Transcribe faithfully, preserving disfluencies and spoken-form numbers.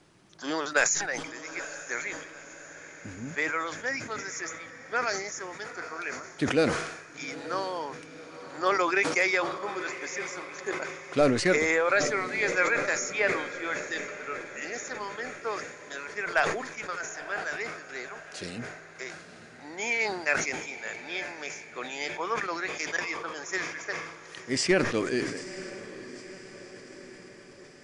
Tuvimos una escena en que les dije, terrible. Uh-huh. Pero los médicos desestimaban en ese momento el problema. Sí, claro. Y no, no logré que haya un número especial sobre el tema. Claro, es cierto. Eh, Horacio Rodríguez Larreta sí anunció el tema, pero en ese momento, me refiero a la última semana de febrero, sí. eh, ni en Argentina, ni en México, ni en Ecuador logré que nadie tome en serio el tema. Es cierto. Eh...